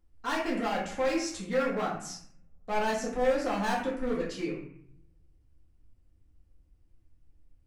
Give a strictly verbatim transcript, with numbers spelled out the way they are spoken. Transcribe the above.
I can draw twice to your once, but I suppose I'll have to prove it to you.